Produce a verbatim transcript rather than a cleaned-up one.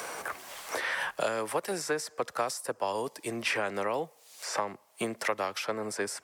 Uh, what is this podcast about in general? Some introduction in this